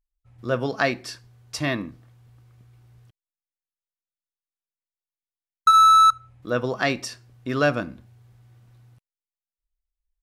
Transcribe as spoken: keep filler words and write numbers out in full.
Level eight, ten. Level eight, eleven.